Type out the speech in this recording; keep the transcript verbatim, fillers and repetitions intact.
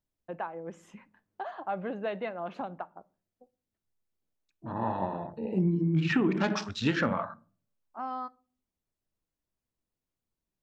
来打游戏，而不是在电脑上打。哦，你你是有一台主机是吗？嗯，